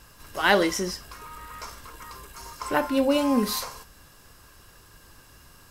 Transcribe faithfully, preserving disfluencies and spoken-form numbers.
Fly, Lises. Flap your wings.